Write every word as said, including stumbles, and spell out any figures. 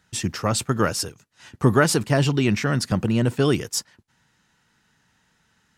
who trust Progressive. Progressive Casualty Insurance Company and Affiliates.